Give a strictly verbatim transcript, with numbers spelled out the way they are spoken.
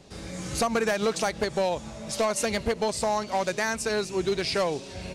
somebody that looks like Pitbull starts singing Pitbull song, all the dancers will do the show.